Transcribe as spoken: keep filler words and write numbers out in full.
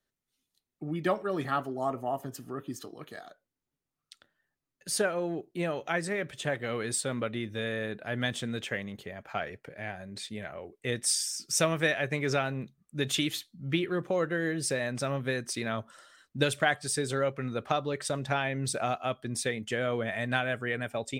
we don't really have a lot of offensive rookies to look at. So, you know, Isaiah Pacheco is somebody that I mentioned the training camp hype, and, you know, it's some of it I think is on the Chiefs beat reporters, and some of it's, you know, those practices are open to the public sometimes uh, up in Saint Joe, and not every N F L team